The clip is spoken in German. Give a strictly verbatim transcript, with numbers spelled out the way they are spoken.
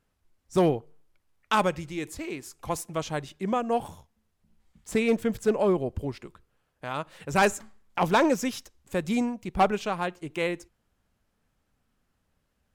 So, aber die D L Cs kosten wahrscheinlich immer noch zehn, fünfzehn Euro pro Stück. Ja, das heißt, auf lange Sicht verdienen die Publisher halt ihr Geld